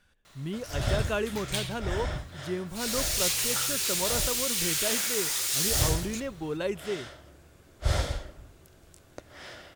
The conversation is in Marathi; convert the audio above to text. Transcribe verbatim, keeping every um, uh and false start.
मी अशा काळी मोठा झालो, जेव्हा लोक प्रत्यक्ष समोरासमोर भेटायचे आणि आवडीने बोलायचे.